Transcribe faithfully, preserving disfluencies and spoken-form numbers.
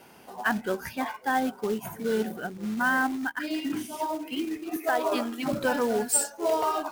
amgylchiadau, gweithwyr, y mam ac yn llogi pethau unrhyw drws.